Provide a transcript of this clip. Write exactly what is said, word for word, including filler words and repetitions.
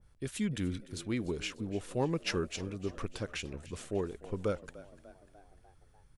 If you do as we wish, we will form a church under the protection of the fort at Quebec.